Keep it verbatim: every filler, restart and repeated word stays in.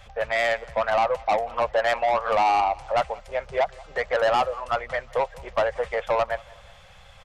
tener con helados, aún no tenemos la, la conciencia de que el helado es un alimento y parece que solamente